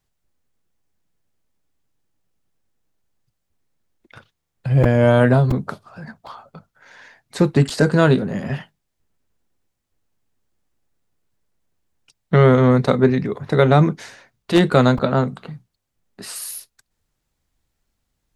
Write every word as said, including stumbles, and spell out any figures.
へえ、ラムか。ちょっと行きたくなるよね。うんうん、食べれるよ。だからラム、っていうかなんかなんだっけ。す